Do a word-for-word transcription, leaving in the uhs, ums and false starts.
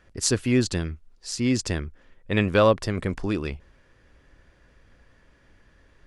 It suffused him, seized him, and enveloped him completely.